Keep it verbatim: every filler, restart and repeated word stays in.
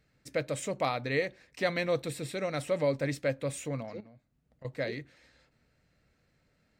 rispetto a suo padre, che ha meno testosterone a sua volta rispetto a suo nonno, ok?